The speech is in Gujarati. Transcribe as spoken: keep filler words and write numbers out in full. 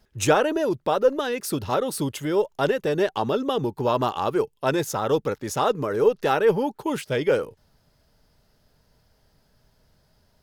જ્યારે મેં ઉત્પાદનમાં એક સુધારો સૂચવ્યો અને તેને અમલમાં મૂકવામાં આવ્યો અને સારો પ્રતિસાદ મળ્યો ત્યારે હું ખુશ થઈ ગયો.